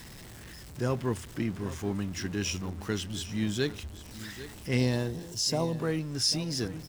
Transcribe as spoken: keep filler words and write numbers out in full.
They'll be performing traditional Christmas music and celebrating the season